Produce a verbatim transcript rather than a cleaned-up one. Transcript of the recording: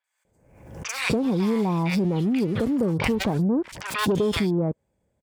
Chẳng hạn như là hình ảnh những cánh đồng khô cạn nước. Giờ đây thì